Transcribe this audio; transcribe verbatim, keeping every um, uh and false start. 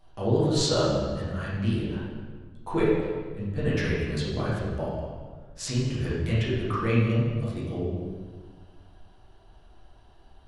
All of a sudden, an idea, quick and penetrating as a rifle ball, seemed to have entered the cranium of the old